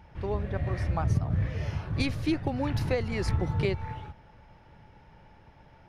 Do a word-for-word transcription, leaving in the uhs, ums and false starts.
fator de aproximação. E fico muito feliz porque